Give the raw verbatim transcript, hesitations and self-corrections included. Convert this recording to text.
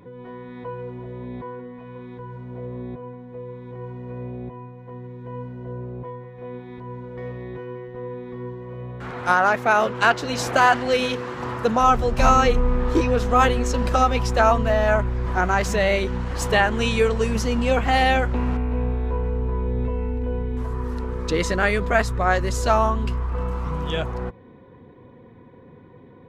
And I found actually Stan Lee, the Marvel guy, he was writing some comics down there, and I say, Stan Lee, you're losing your hair. Jason, are you impressed by this song? Yeah.